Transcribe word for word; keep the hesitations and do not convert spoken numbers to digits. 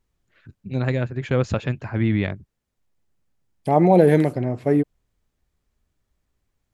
ان انا هاجي اسالك شويه بس عشان انت حبيبي يعني. يا عم ولا يهمك، انا في أي